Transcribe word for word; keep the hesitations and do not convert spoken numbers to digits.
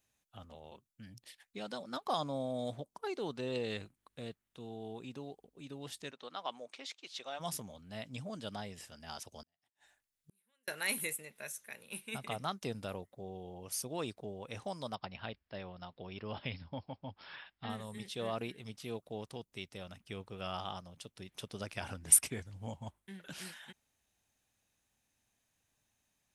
あの、うん。いや、でもなんかあの、北海道で、えっと、移動、移動してると、なんかもう景色違いますもんね。日本じゃないですよね、あそこね。じゃないですね、確かに。なんか、なんて言うんだろう、こう、すごい、こう、絵本の中に入ったような、こう、色合いのうんうんあの、道を歩い、うんうん。道をこう、通っていたような記憶が、あの、ちょっと、ちょっとだけあるんですけれども。うんうん